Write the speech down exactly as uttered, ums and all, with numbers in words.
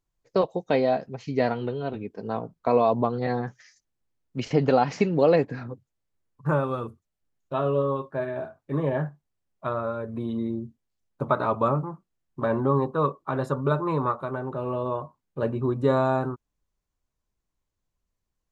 Itu aku kayak masih jarang dengar gitu. Nah, kalau abangnya bisa jelasin boleh tuh. Kalau kayak ini ya, eh, di tempat abang Bandung itu ada seblak nih makanan kalau lagi hujan.